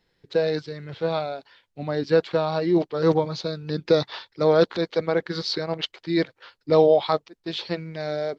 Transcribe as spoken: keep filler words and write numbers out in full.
بتاعي زي ما فيها مميزات فيها عيوب. عيوبها مثلا ان انت لو عطلت مراكز الصيانة مش كتير. لو حبيت تشحن آه،